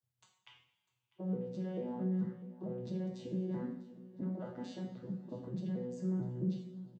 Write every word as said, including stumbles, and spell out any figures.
Omugyera omugyera kibiira nangwa kashatu k'okugira amaizi marungi.